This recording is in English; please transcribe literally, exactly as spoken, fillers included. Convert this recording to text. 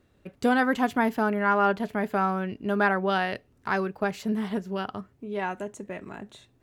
don't ever touch my phone. You're not allowed to touch my phone no matter what. I would question that as well. Yeah, that's a bit much.